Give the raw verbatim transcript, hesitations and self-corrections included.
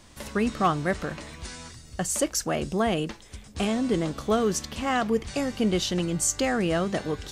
three-prong ripper, a six-way blade, and an enclosed cab with air conditioning and stereo that will